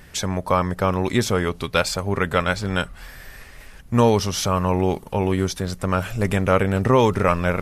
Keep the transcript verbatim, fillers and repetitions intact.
sen mukaan, mikä on ollut iso juttu tässä Hurricanesin nousussa, on ollut, ollut justiinsa tämä legendaarinen Roadrunner